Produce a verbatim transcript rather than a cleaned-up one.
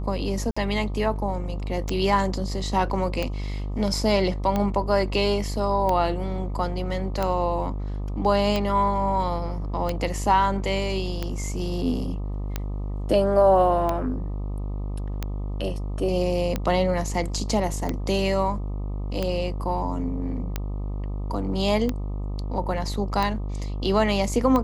y eso también activa como mi creatividad, entonces ya como que, no sé, les pongo un poco de queso o algún condimento bueno o interesante, y si tengo, este, poner una salchicha, la salteo eh, con, con miel o con azúcar, y bueno, y así como